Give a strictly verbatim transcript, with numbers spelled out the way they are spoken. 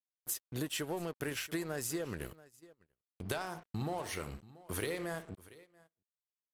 для чего мы пришли на землю. Да, можем. Время